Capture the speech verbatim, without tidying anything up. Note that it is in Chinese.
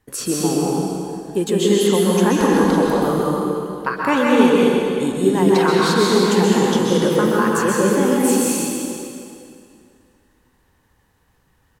启蒙，也就是从传统的统合，把概念以依赖常识和传统智慧的方法结合在一起。